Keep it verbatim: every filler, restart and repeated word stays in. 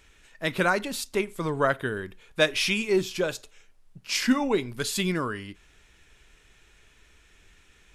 And can I just state for the record that she is just chewing the scenery.